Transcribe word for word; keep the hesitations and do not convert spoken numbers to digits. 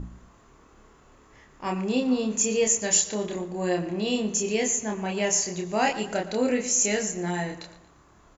А мне не интересно, что другое, мне интересна моя судьба и который все знают.